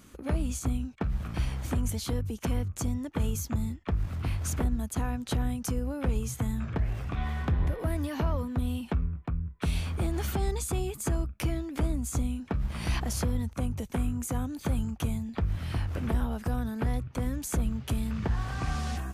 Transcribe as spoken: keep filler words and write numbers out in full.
racing. Things that should be kept in the basement. Spend my time trying to erase them. But when you hold me in the fantasy, it's so convincing. I shouldn't think the things I'm thinking, but now I've gone and let them sink in.